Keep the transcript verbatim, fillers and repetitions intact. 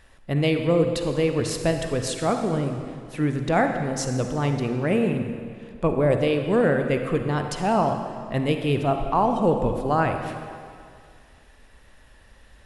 and they rode till they were spent with struggling through the darkness and the blinding rain. But where they were, they could not tell, and they gave up all hope of life.